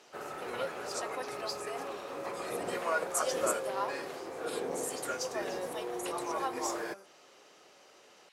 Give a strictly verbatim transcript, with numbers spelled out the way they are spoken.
Chaque fois qu'il en faisait, il venait me dire, et cetera. Et il me disait toujours, enfin, il pensait toujours à moi.